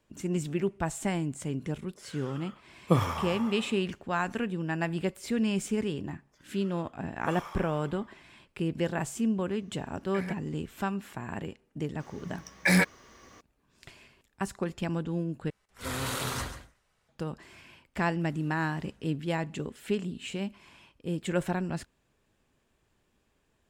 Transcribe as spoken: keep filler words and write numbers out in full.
se ne sviluppa senza interruzione, oh. che è invece il quadro di una navigazione serena fino eh, all'approdo che verrà simboleggiato dalle fanfare della coda. Ascoltiamo dunque Calma di mare e Viaggio felice, e ce lo faranno ascoltare